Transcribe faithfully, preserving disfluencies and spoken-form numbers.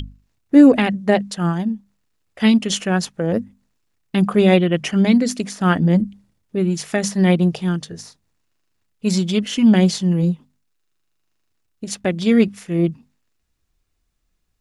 who at that time came to Strasbourg and created a tremendous excitement with his fascinating countess, his Egyptian masonry, his spagyric food,